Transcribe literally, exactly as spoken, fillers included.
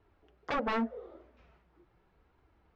Ага.